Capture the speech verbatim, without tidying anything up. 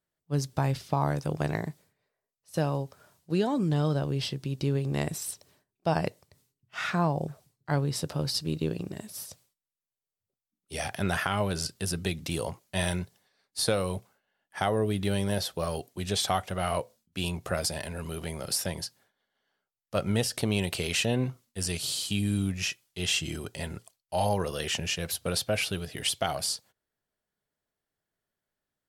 was by far the winner. So we all know that we should be doing this, but how are we supposed to be doing this? Yeah, and the how is is a big deal. And so how are we doing this? Well, we just talked about being present and removing those things. But miscommunication is a huge issue in all relationships, but especially with your spouse.